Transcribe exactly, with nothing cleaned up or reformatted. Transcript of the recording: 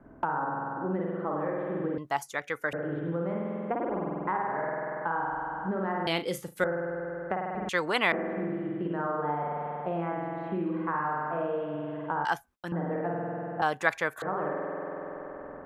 uh, women of color to win Best Director for Asian women. Second one ever. Uh, Nomadland is the first Best Picture winner to be female-led and to have a, uh, a another a, a director of color